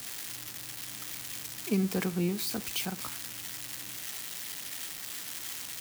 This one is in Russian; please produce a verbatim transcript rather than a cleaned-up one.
интервью собчак.